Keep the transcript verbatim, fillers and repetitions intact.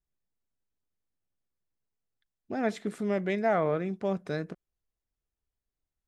Mano, acho que o filme é bem da hora, e importante